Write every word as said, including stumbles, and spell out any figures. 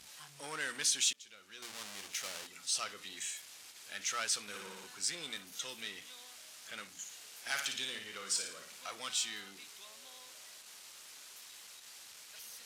owner, Mister Shichida, really wanted me to try, you know, saga beef and try some of their local cuisine, and told me, kind of, after dinner, he'd always say, like, I want you